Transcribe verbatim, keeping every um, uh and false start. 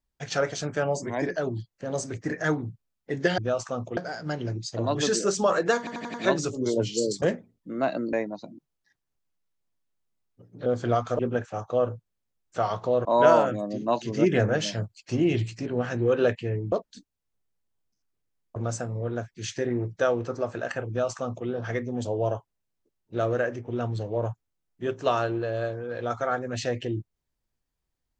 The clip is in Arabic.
اكش عليك عشان فيها نصب كتير عادي. قوي، فيها نصب كتير قوي. اديها دي اصلا كلها امن لك بصراحه، مش النصب بي... استثمار، اديها حفظ النصب فلوس بيبقى مش ازاي؟ استثمار. ما ازاي مثلا؟ إيه؟ في العقار يجيب لك في عقار، في عقار اه لا يعني كت- النصب ده كتير يا كان. باشا، كتير كتير. واحد يقول لك بالظبط، مثلا يقول لك تشتري وبتاع، وتطلع في الاخر دي اصلا كل الحاجات دي مزوره، الاوراق دي كلها مزوره، يطلع ال- العقار عليه مشاكل.